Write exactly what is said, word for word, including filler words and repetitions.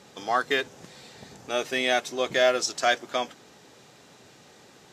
the market. Another thing you have to look at is the type of company